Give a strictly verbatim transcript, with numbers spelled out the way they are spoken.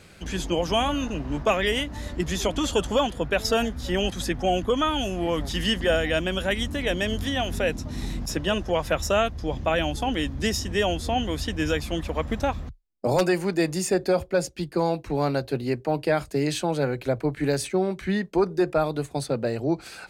On puisse nous rejoindre, nous parler, et puis surtout se retrouver entre personnes qui ont tous ces points en commun ou euh, qui vivent la, la même réalité, la même vie en fait. C'est bien de pouvoir faire ça, de pouvoir parler ensemble et décider ensemble aussi des actions qu'il y aura plus tard. Rendez-vous dès dix-sept heures, place Piquant, pour un atelier pancarte et échange avec la population, puis pot de départ de François Bayrou.